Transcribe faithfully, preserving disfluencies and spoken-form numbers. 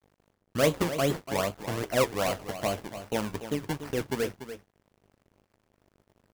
Melting ice blocks from the outwash deposits form distinctive circular